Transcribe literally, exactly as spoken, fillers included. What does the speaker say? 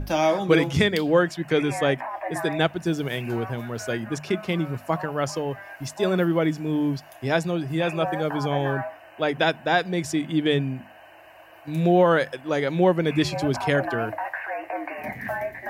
But again, it works because it's like it's the nepotism angle with him, where it's like this kid can't even fucking wrestle. He's stealing everybody's moves. He has no, he has nothing of his own. Like that, that makes it even more like more of an addition to his character.